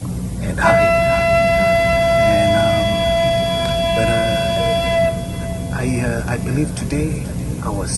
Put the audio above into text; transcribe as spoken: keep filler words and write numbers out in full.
and I. And um, but uh, I uh, I believe today I was